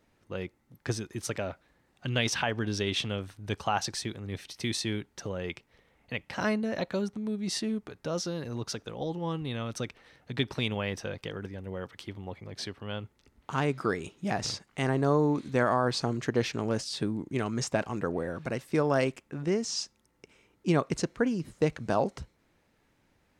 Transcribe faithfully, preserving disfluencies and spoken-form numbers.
like because it, it's like a, a nice hybridization of the classic suit and the New fifty-two suit to like, and it kind of echoes the movie suit, but doesn't. It looks like the old one. You know, it's like a good clean way to get rid of the underwear but keep him looking like Superman. I agree. Yes. And I know there are some traditionalists who, you know, miss that underwear, but I feel like this, you know, it's a pretty thick belt.